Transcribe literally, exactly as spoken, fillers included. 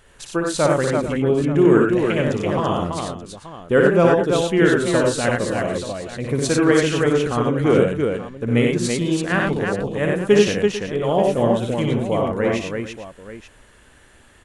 Sprint suffering people endured at the hands of the Hans. There developed a spirit of self-sacrifice and consideration for the common good that made the scheme applicable and efficient in all forms of human cooperation.